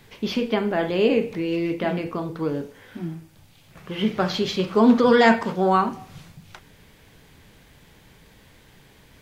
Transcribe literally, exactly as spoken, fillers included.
Il s'est emballé et puis il est allé contre, mm. je ne sais pas si c'est contre la croix.